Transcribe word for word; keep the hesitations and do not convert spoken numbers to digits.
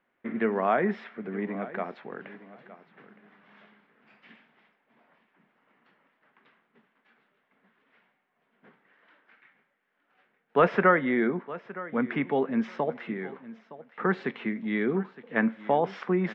you to rise for the reading of God's Word. Blessed are you when people insult you, persecute you, and falsely